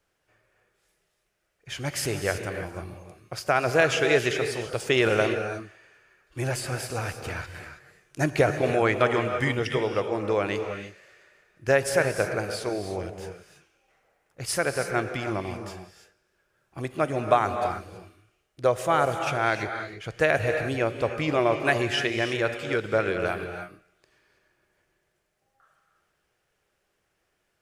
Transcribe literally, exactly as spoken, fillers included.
És megszégyeltem magam. Aztán az első érzés azt mondta, félelem. Mi lesz, ha ezt látják? Nem kell komoly, nagyon bűnös dologra gondolni, de egy szeretetlen szó volt. Egy szeretetlen pillanat, amit nagyon bántam. De a fáradtság és a terhek miatt, a pillanat nehézsége miatt kijött belőlem.